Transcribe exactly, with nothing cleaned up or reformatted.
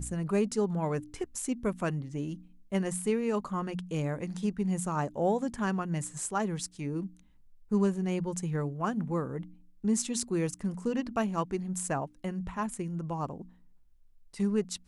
and a great deal more with tipsy profundity and a serio-comic air, and keeping his eye all the time on Missus Sliderskew, who was unable to hear one word, Mister Squeers concluded by helping himself and passing the bottle, to which